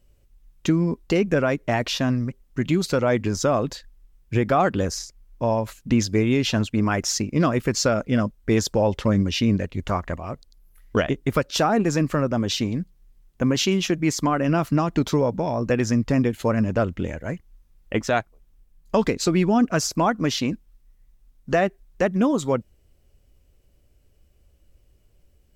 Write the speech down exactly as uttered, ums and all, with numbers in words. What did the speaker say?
to take the right action, produce the right result, regardless of these variations we might see. You know, if it's a, you know, baseball throwing machine that you talked about, right? If a child is in front of the machine, the machine should be smart enough not to throw a ball that is intended for an adult player, right? Exactly. Okay, so we want a smart machine that that knows what